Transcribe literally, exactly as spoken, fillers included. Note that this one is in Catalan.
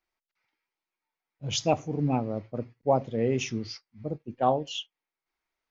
Està formada per quatre eixos verticals.